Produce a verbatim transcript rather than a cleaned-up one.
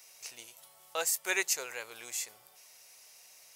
a spiritual revolution.